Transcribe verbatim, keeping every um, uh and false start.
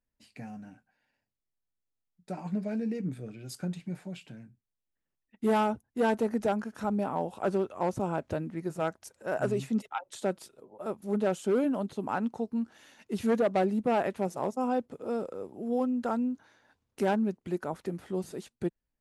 ich gerne da auch eine Weile leben würde. Das könnte ich mir vorstellen. Ja, ja, der Gedanke kam mir auch. Also außerhalb dann, wie gesagt. Äh, Also ich Mhm. finde die Altstadt äh, wunderschön und zum Angucken. Ich würde aber lieber etwas außerhalb äh, wohnen, dann gern mit Blick auf den Fluss. Ich bin